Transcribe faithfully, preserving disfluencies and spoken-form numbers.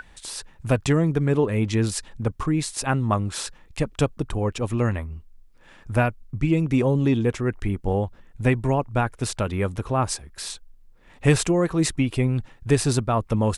that during the Middle Ages the priests and monks kept up the torch of learning, that, being the only literate people, they brought back the study of the classics. Historically speaking, this is about the most